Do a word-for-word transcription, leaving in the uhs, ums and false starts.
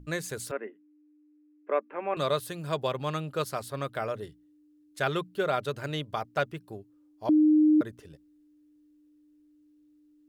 ମାନେ ଶେଷରେ, ପ୍ରଥମ ନରସିଂହ ବର୍ମନଙ୍କ ଶାସନ କାଳରେ ଚାଲୁକ୍ୟ ରାଜଧାନୀ ବାତାପିକୁ ଅବରୋଧ କରିଥିଲେ ।